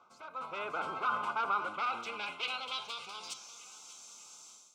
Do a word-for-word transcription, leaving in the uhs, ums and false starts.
Seven, baby, I'm on the couch tonight.